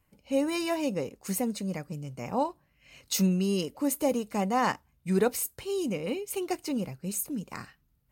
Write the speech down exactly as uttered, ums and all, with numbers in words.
해외여행을 구상 중이라고 했는데요. 중미 코스타리카나 유럽 스페인을 생각 중이라고 했습니다.